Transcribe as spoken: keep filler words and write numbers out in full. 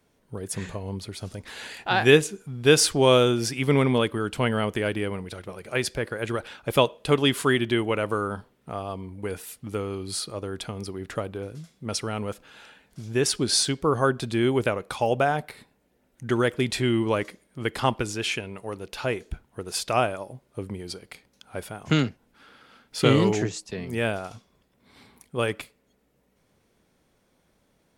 write some poems or something. Uh, this this was, even when we, like, we were toying around with the idea, when we talked about like ice pick or edge, I felt totally free to do whatever um, with those other tones that we've tried to mess around with. This was super hard to do without a callback directly to like the composition or the type or the style of music, I found. Hmm. So interesting. Yeah. Like,